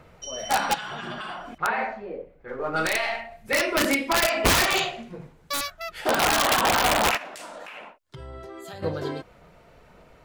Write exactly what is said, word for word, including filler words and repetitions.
はいということで全部失敗。最後まで見